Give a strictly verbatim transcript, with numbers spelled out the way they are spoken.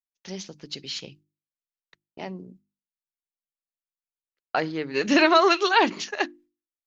Stres atıcı bir şey. Yani ayıya bile derim alırlardı.